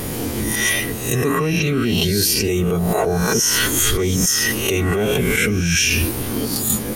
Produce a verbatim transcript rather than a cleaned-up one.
The greatly reduced labor corpus of freights gained rapid promotion.